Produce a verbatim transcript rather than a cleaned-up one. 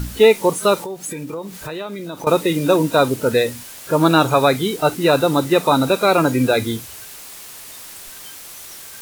K Korsakoff syndrome ಥಯಾಮಿನ್ನ ಕೊರತೆಯಿಂದ ಉಂಟಾಗುತ್ತದೆ, ಗಮನಾರ್ಹವಾಗಿ ಅತಿಯಾದ ಮದ್ಯಪಾನದ ಕಾರಣದಿಂದಾಗಿ.